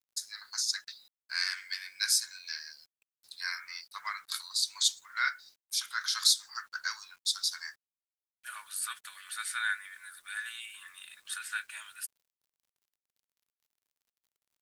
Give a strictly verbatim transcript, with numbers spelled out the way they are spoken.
إن أنا حاسك آه، من الناس اللي يعني طبعا أنت خلصت مصر كلها، شكلك شخص محب أوي للمسلسلات. اه بالظبط، هو المسلسل يعني بالنسبة لي يعني المسلسل جامد.